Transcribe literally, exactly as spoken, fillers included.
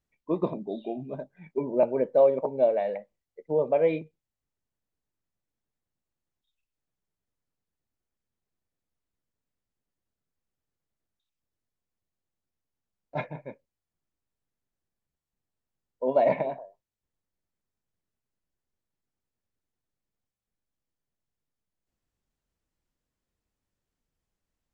cuối cùng cũng cũng cũng một lần vô địch tôi, nhưng không ngờ lại là thua ở Paris. Ủa vậy hả?